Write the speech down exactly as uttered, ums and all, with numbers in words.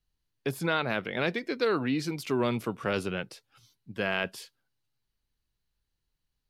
It's not happening. And I think that there are reasons to run for president that